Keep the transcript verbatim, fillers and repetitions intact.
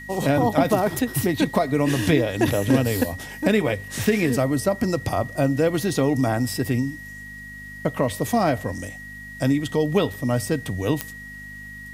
Oh, um, about it. Makes you quite good on the beer in Belgium. Anyway, anyway, the thing is, I was up in the pub, and there was this old man sitting across the fire from me, and he was called Wilf. And I said to Wilf,